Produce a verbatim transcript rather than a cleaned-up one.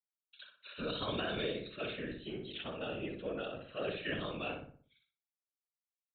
此航班为测试新机场的运作的测试航班。